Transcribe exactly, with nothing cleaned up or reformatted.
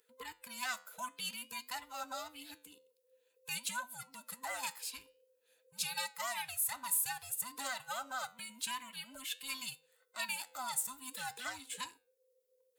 પ્રક્રિયા ખોટી રીતે કરવામાં આવી હતી તે જોવું દુઃખદાયક છે, જેના કારણે સમસ્યાને સુધારવામાં બિનજરૂરી મુશ્કેલી અને અસુવિધા થાય છે.